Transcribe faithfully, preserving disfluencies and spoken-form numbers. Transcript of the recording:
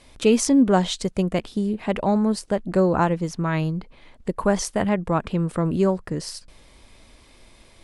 Jason blushed to think that he had almost let go out of his mind the quest that had brought him from Iolcus.